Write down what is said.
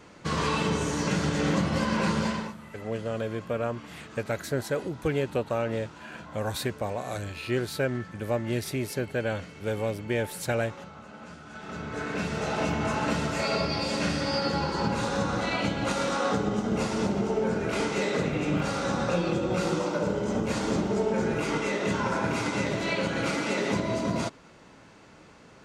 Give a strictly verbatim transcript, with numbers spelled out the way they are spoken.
Tak možná nevypadám, tak jsem se úplně totálně rozsypal a žil jsem dva měsíce teda ve vazbě v cele.